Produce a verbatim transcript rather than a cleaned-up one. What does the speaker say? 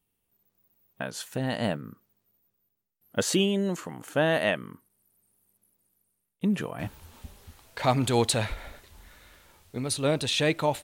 as Fair M. A scene from Fair M. Enjoy. Come, daughter. We must learn to shake off